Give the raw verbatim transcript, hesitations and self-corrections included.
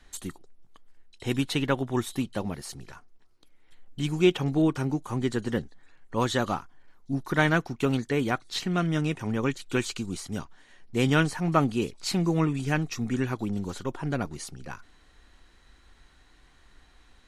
수도 있고 대비책이라고 볼 수도 있다고 말했습니다. 미국의 정보 당국 관계자들은 러시아가 우크라이나 국경 일대에 약 칠만 명의 병력을 집결시키고 있으며 내년 상반기에 침공을 위한 준비를 하고 있는 것으로 판단하고 있습니다.